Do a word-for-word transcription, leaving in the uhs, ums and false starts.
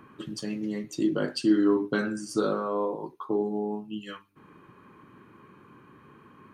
contain the antibacterial benzalkonium.